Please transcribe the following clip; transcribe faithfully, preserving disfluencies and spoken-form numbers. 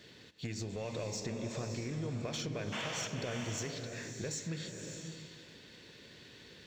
Jesu Wort aus dem Evangelium: Wasche beim Fasten dein Gesicht, lässt mich